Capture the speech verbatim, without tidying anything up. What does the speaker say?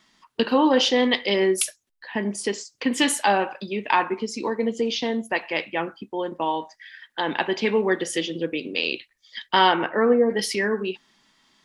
The coalition is consist, consists of youth advocacy organizations that get young people involved um, at the table where decisions are being made. Um, earlier this year, we